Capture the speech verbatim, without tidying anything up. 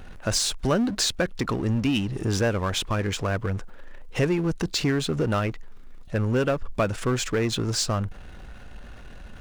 A splendid spectacle indeed is that of our spider's labyrinth, heavy with the tears of the night, and lit up by the first rays of the sun.